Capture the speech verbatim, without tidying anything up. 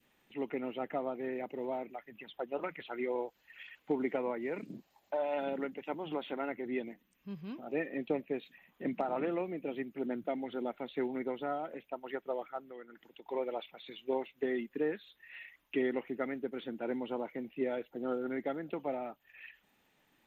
es lo que nos acaba de aprobar la agencia española, que salió publicado ayer. Uh, lo empezamos la semana que viene. Uh-huh. ¿Vale? Entonces, en paralelo, mientras implementamos en la fase uno y dos A, estamos ya trabajando en el protocolo de las fases dos, B y tres, que lógicamente presentaremos a la Agencia Española del Medicamento para